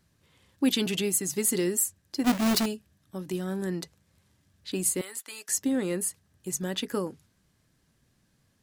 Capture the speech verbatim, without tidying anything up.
which introduces visitors to the beauty of the island. She says the experience is magical.